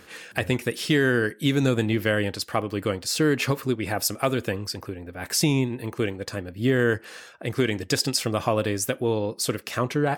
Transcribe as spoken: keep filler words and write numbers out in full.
I think that here, even though the new variant is probably going to surge, hopefully we have some other things, including the vaccine, including the time of year, including the distance from the holidays, that will sort of counteract